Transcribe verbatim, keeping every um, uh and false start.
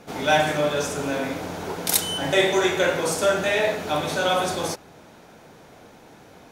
ఇలాంటి రోజు వస్తుందని అంటే ఇప్పుడు ఇక్కడికి వస్తుంటే కమిషనర్ ఆఫీస్కి వస్తుంది